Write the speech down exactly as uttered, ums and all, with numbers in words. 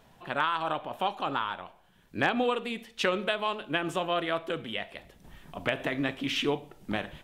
Ráharap a fakanára. Nem ordít, csöndben van, nem zavarja a többieket. A betegnek is jobb, mert